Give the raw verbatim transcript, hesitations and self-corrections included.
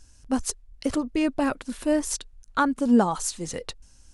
But it'll be about the first and the last visit.